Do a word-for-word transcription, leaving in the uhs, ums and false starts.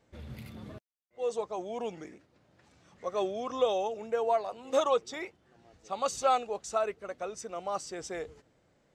suppose ఒక ఊరుంది, ఒక ఊర్లో ఉండే వాళ్ళందరూ వచ్చి సంవత్సరానికి ఒకసారి ఇక్కడ కలిసి నమాజ్ చేసే